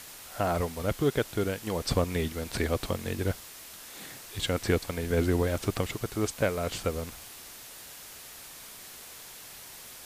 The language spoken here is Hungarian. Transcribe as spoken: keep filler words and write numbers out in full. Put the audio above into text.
háromban Apple kettőre, nyolcvannégyben cé hatvannégyre. És a cé hatvannégy verzióban játszottam sokat, ez a Stellar hét.